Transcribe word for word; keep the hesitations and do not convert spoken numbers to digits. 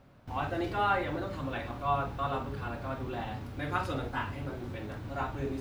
อ๋อตอนนี้ก็ยังไม่ต้องทำอะไรครับก็ต้อนรับลูกค้าแล้วก็ดูแลในภาคส่วนต่างๆให้มันเป็นแบบรับรื่น